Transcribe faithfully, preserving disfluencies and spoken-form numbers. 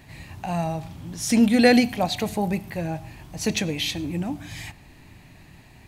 uh, singularly claustrophobic uh, situation, you know.